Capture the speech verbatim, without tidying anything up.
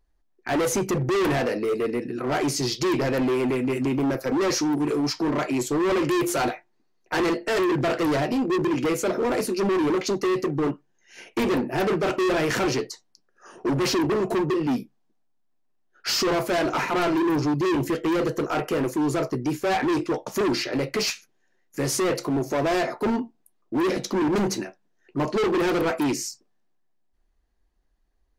على سي تبين هذا الرئيس الجديد هذا اللي اللي ما فهمناش وشكون رئيس، هو ولا القايد صالح. انا الان البرقيه هذه نقول بلي القايد صالح هو رئيس الجمهوريه، ماكش انت تبون. اذا هذه البرقيه راهي خرجت، وباش نقول لكم باللي الشرفاء الاحرار اللي موجودين في قياده الاركان وفي وزاره الدفاع ما يتوقفوش على كشف فسادكم وفضائحكم وريحتكم المنتنه. مطلوب من هذا الرئيس